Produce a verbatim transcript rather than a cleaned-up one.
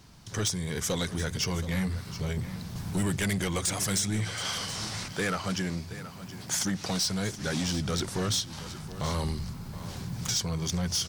Personally, it felt like we had control of the game. Like, we were getting good looks offensively. They had one hundred three points tonight. That usually does it for us. Um, just one of those nights.